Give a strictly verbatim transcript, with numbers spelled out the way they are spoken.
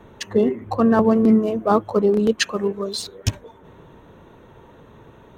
ko nabo nyene bakorewe iyicwarubozo.